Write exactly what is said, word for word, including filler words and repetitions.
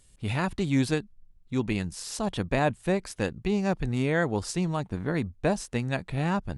You have to use it. You'll be in such a bad fix that being up in the air will seem like the very best thing that could happen.